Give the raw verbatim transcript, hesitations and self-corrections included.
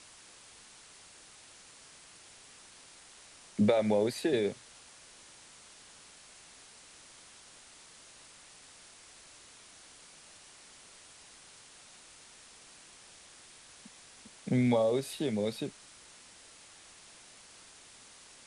Bah moi aussi. euh, Moi aussi, moi aussi.